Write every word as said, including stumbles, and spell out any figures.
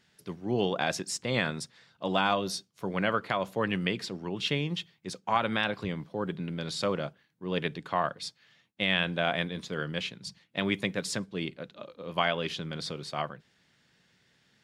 The rule as it stands allows for whenever California makes a rule change is automatically imported into Minnesota related to cars and uh, and into their emissions. And we think that's simply a, a violation of Minnesota sovereignty.